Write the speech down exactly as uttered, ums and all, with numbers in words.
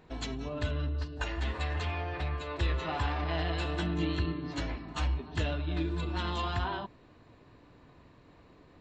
Words. If I had the means, I could tell you how I